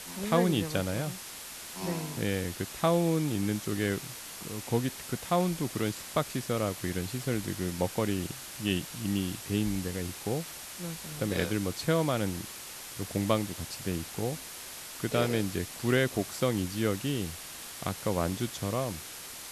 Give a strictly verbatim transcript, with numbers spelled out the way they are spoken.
타운이 있잖아요. 네. 예, 그 타운 있는 쪽에 거기 그 타운도 그런 숙박 시설하고 이런 시설들 그 먹거리 이게 이미 돼 있는 데가 있고, 맞아요. 그다음에 네. 애들 뭐 체험하는 공방도 같이 돼 있고, 그다음에 네. 이제 구례 곡성 이 지역이 아까 완주처럼